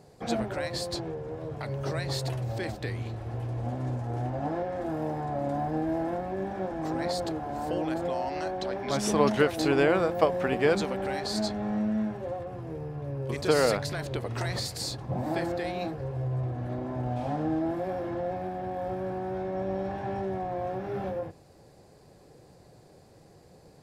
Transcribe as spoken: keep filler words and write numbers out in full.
Of a crest and crest fifty. Crest four left long. Nice little drift through there. That felt pretty good. Of a crest. Into six a... left of a crest fifty.